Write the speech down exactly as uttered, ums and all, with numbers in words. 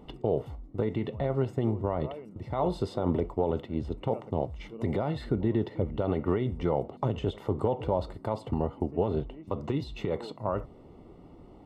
off. They did everything right. The house assembly quality is a top-notch. The guys who did it have done a great job. I just forgot to ask a customer who was it. But these checks are